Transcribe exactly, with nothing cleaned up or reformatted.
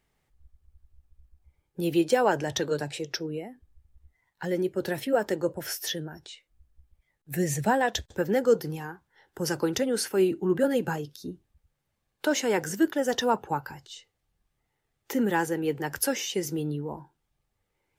Nie wiedziała, dlaczego tak się czuje, ale nie potrafiła tego powstrzymać. Wyzwalacz pewnego dnia, po zakończeniu swojej ulubionej bajki, Tosia jak zwykle zaczęła płakać. Tym razem jednak coś się zmieniło.